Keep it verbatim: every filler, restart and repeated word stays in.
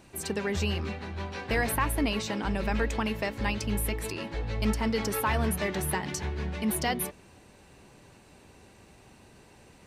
to the regime. Their assassination on November twenty-fifth, nineteen sixty, intended to silence their dissent, instead